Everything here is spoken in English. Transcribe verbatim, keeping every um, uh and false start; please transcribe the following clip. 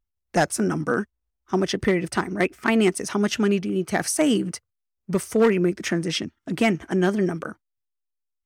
That's a number. How much a period of time, right? Finances. How much money do you need to have saved before you make the transition? Again, another number.